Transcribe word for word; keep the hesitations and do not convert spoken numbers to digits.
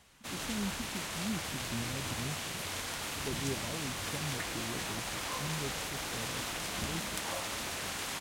The scientific use of the imagination that we have always somewhat delivered, somewhat put that as